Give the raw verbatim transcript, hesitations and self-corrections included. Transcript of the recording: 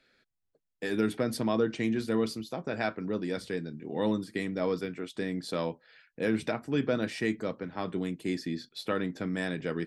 There's been some other changes. There was some stuff that happened really yesterday in the New Orleans game that was interesting. So there's definitely been a shakeup in how Dwayne Casey's starting to manage everything.